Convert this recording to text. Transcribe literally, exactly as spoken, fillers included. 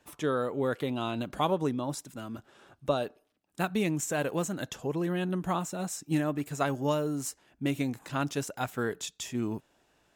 after working on probably most of them. But that being said, it wasn't a totally random process, you know, because I was making a conscious effort to